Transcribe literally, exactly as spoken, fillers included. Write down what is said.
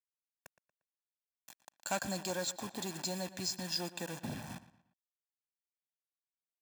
как на гироскутере где написаны джокеры